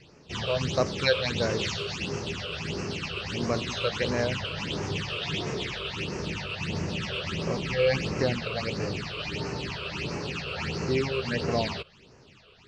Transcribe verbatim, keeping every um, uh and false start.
Front top plate nya guys, yang bantu setirnya. Oke, sekian terima kasih. See you next vlog.